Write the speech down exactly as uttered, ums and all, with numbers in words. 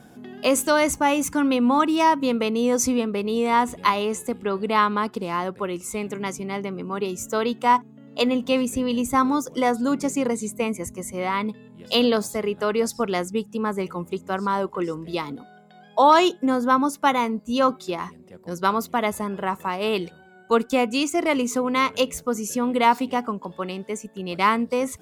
Esto es País con Memoria, bienvenidos y bienvenidas a este programa creado por el Centro Nacional de Memoria Histórica, en el que visibilizamos las luchas y resistencias que se dan en los territorios por las víctimas del conflicto armado colombiano. Hoy nos vamos para Antioquia, nos vamos para San Rafael, porque allí se realizó una exposición gráfica con componentes itinerantes